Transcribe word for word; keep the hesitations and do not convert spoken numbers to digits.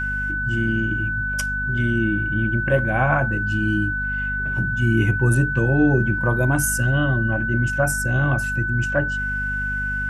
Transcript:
de, de, de empregada, de, de repositor, de programação, na área de administração, assistente administrativo.